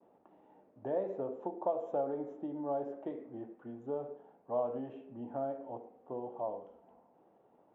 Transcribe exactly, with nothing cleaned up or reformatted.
there is a food court selling steamed rice cake with preserved radish behind Otto's house